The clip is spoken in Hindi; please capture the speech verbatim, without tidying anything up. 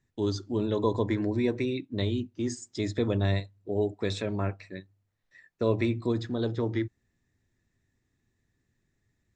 उस उन लोगों को भी मूवी अभी नई किस चीज पे बना है वो क्वेश्चन मार्क है। तो अभी कुछ मतलब जो भी